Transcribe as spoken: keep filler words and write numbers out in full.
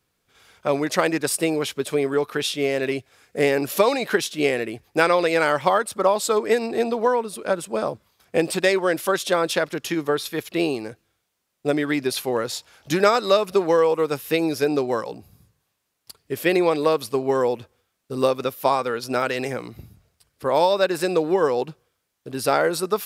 Uh, we're trying to distinguish between real Christianity and phony Christianity, not only in our hearts, but also in, in the world as, as well. And today we're in First John chapter two, verse fifteen. Let me read this for us. Do not love the world or the things in the world. If anyone loves the world, the love of the Father is not in him. For all that is in the world, the desires of the